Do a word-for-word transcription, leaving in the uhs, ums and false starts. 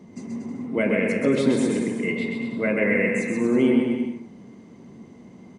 Whether it's ocean acidification, whether it's marine